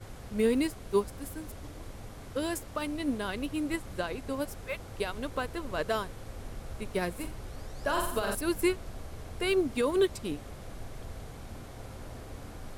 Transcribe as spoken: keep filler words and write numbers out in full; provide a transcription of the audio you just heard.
میٲنس دوست سٕنز کور ٲس پننہ نانہِ ہٕنٛدس زایہ دۄہس پیٹھ گیونہٕ پتہٕ ودان تکیاز تس باسیوٚو ز تٔمۍ گیوٚو نہٕ ٹھیک۔